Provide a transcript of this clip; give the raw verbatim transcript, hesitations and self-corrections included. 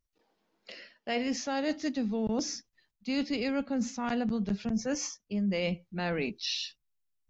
They decided to divorce due to irreconcilable differences in their marriage.